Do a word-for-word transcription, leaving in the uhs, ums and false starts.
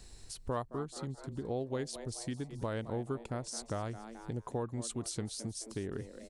Proper seems to be always preceded by an overcast sky, in accordance with Simpson's theory.